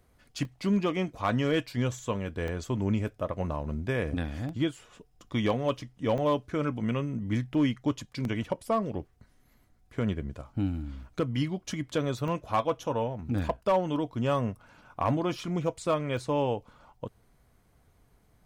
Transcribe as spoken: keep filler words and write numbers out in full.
집중적인 관여의 중요성에 대해서 논의했다라고 나오는데 네. 이게 그 영어 영어 표현을 보면은 밀도 있고 집중적인 협상으로 표현이 됩니다. 음. 그러니까 미국 측 입장에서는 과거처럼 네. 탑다운으로 그냥 아무런 실무 협상에서